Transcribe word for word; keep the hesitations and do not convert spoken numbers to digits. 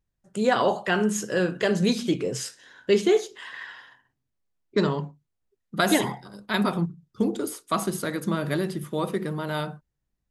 dir auch ganz, äh, ganz wichtig ist. Richtig? Genau. Was Ja. einfach ein Punkt ist, was ich sage jetzt mal relativ häufig in meiner